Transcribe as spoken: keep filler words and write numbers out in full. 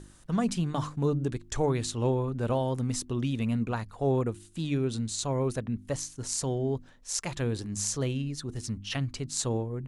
The mighty Mahmud, the victorious lord, that all the misbelieving and black horde of fears and sorrows that infest the soul scatters and slays with his enchanted sword.